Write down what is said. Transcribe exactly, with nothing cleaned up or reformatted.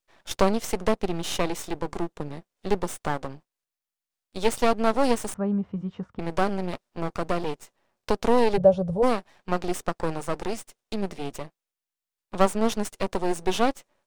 что они всегда перемещались либо группами, либо стадом. Если одного я со своими физическими данными мог одолеть, то трое или даже двое могли спокойно загрызть и медведя. Возможность этого избежать